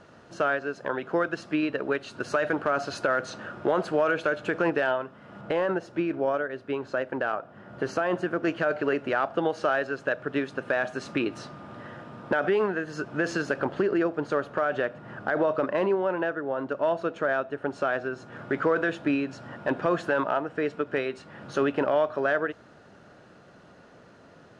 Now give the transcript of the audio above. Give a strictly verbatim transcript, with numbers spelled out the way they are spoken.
sizes and record the speed at which the siphon process starts once water starts trickling down and the speed water is being siphoned out, to scientifically calculate the optimal sizes that produce the fastest speeds. Now, being that this, this is a completely open source project, I welcome anyone and everyone to also try out different sizes, record their speeds, and post them on the Facebook page so we can all collaborate.